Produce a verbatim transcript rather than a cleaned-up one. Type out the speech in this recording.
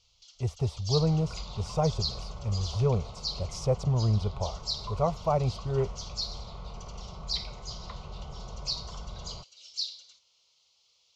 It's this willingness, decisiveness, and resilience that sets Marines apart. With our fighting spirit,